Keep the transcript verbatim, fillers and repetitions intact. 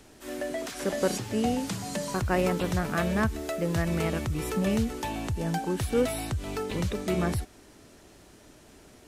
seperti pakaian renang anak dengan merek Disney yang khusus untuk dimasukkan